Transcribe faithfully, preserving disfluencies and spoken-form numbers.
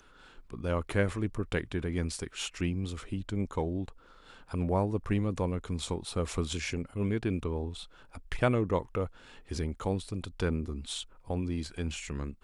but they are carefully protected against extremes of heat and cold, and while the prima donna consults her physician only at intervals, a piano doctor is in constant attendance on these instruments.